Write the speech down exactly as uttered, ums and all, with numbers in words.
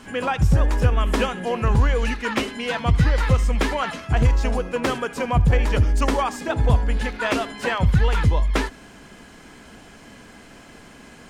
Me like silk till I'm done. On the real, you can meet me at my crib for some fun. I hit you with the number to my pager. So raw, step up and kick that uptown flavor.